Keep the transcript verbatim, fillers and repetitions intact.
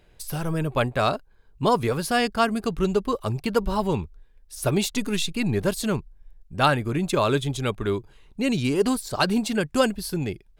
విస్తారమైన పంట మా వ్యవసాయ కార్మిక బృందపు అంకితభావం, సమిష్టి కృషికి నిదర్శనం. దాని గురించి ఆలోచించినప్పుడు నేను ఏదో సాధించినట్టు అనిపిస్తుంది.